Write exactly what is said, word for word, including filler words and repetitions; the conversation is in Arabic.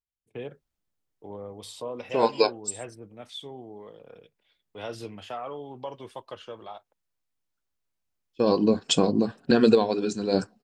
خير و- والصالح ان شاء يعني، الله. ويهذب نفسه و- ويهذب مشاعره، وبرضه يفكر شويه بالعقل. ان شاء الله ان شاء الله نعمل ده مع بعض باذن الله.